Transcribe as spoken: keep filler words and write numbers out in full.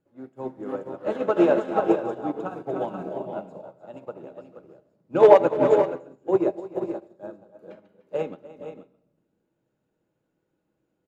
Utopia right now. Anybody else? We've time for one more, that's all. Anybody else? Anybody else? No other concern. Oh, yes. Oh, yes. Um, Amen. Amen.